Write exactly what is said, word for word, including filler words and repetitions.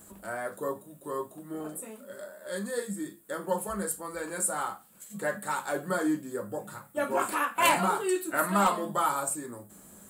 eh kwaku kwaku mo enye easy enkrofo na sponsor enye sa kaka adwuma ye di ye boka ye boka eh ma mo ba ha se no